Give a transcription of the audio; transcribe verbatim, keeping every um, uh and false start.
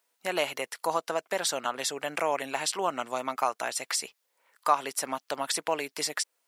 ja lehdet kohottavat persoonallisuuden roolin lähes luonnonvoiman kaltaiseksi, kahlitsemattomaksi poliittiseksi